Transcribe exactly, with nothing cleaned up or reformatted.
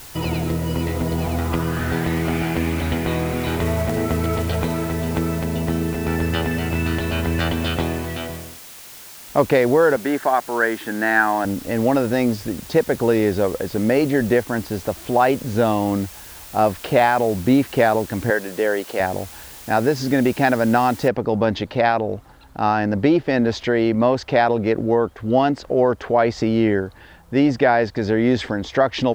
Okay, we're at a beef operation now, and, and one of the things that typically is a, is a major difference is the flight zone of cattle, beef cattle compared to dairy cattle. Now this is going to be kind of a non-typical bunch of cattle. Uh, in the beef industry, most cattle get worked once or twice a year. These guys, because they're used for instructional